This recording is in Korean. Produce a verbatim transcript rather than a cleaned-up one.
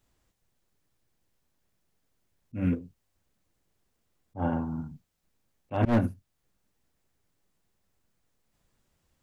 음, 아, 나는,